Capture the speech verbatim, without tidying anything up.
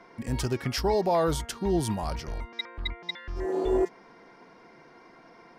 into the Control Bar's Tools module.